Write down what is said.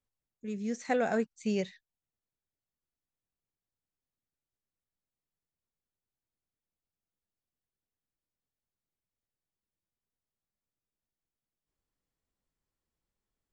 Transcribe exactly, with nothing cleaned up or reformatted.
ريفيوز حلوة قوي كتير.